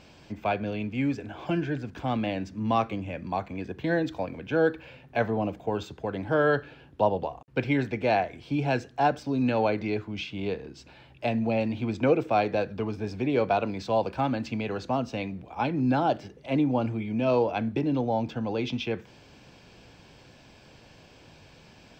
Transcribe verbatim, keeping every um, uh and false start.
five million views and hundreds of comments mocking him, mocking his appearance, calling him a jerk. Everyone, of course, supporting her, blah, blah, blah. But here's the gag. He has absolutely no idea who she is. And when he was notified that there was this video about him and he saw all the comments, he made a response saying, I'm not anyone who you know. I've been in a long-term relationship.